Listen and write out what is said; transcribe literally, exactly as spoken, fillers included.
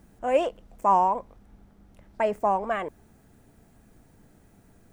เอ้ยฟ้องไปฟ้องมัน